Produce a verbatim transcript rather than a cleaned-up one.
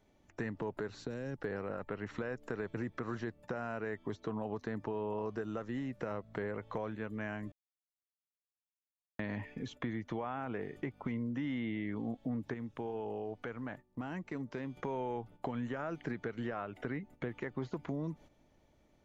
tempo per sé, per, per riflettere, per riprogettare questo nuovo tempo della vita, per coglierne anche spirituale, e quindi un, un tempo per me, ma anche un tempo con gli altri, per gli altri, perché a questo punto